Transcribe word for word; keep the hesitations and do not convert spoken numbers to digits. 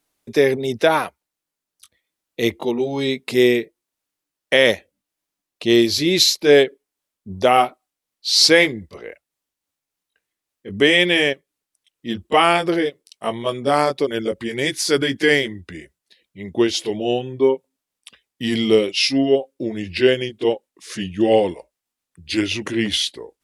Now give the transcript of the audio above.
eternità è colui che è, che esiste da sempre. Ebbene, il Padre ha mandato nella pienezza dei tempi in questo mondo il suo unigenito figliuolo, Gesù Cristo,